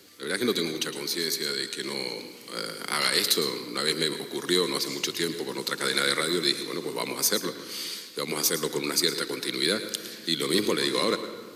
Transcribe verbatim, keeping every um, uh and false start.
La verdad es que no tengo mucha conciencia de que no eh, haga esto. Una vez me ocurrió, no hace mucho tiempo, con otra cadena de radio, le dije, bueno, pues vamos a hacerlo. Vamos a hacerlo con una cierta continuidad. Y lo mismo le digo ahora.